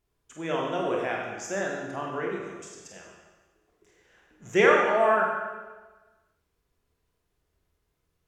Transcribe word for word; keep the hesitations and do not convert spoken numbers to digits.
We all know what happens then when Tom Brady comes to town. There are